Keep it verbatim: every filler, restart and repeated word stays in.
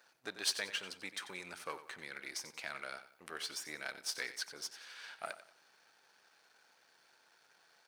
the distinctions between the folk communities in Canada versus the United States, because uh,